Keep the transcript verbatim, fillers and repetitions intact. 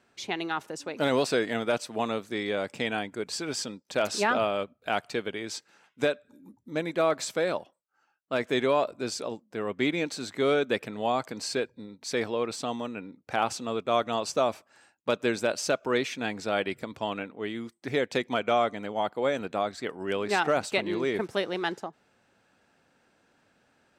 handing off this week. And I will say, you know, that's one of the uh, canine good citizen test yeah. uh, activities that many dogs fail. Like they do, all, there's a, their obedience is good. They can walk and sit and say hello to someone and pass another dog and all that stuff. But there's that separation anxiety component where you, here, take my dog, and they walk away, and the dogs get really yeah, stressed when you leave. Completely mental.